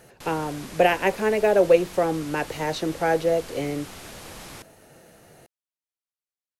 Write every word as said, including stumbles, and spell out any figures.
Um, but I, I kind of got away from my passion project, and